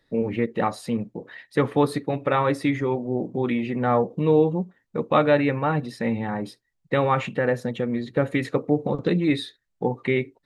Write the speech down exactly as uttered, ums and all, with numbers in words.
um G T A cinco. Se eu fosse comprar esse jogo original novo, eu pagaria mais de cem reais. Então, eu acho interessante a música física por conta disso, porque